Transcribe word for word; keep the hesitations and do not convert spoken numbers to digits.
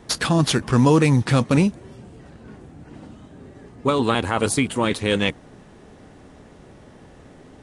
concert promoting company? Well lad, have a seat right here next.